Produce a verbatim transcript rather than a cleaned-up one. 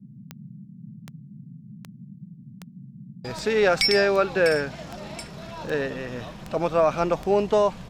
Sí, así es, igual de, eh, estamos trabajando juntos.